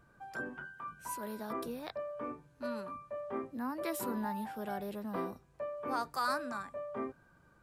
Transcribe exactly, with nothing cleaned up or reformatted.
それだけ？うん。なんでそんなに振られるのよ。わかんない。